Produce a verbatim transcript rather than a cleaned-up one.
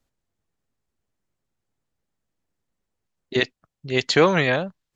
Yet- yetiyor mu ya?